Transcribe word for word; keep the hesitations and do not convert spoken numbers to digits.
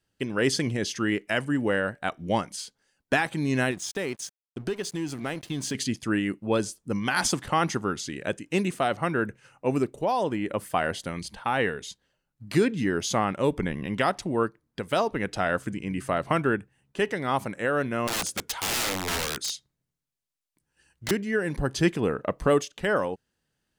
in racing history everywhere at once. Back in the United States, the biggest news of nineteen sixty-three was the massive controversy at the Indy five hundred over the quality of Firestone's tires. Goodyear saw an opening and got to work developing a tire for the Indy five hundred, kicking off an era known as the Tire Wars. Goodyear in particular approached Carroll,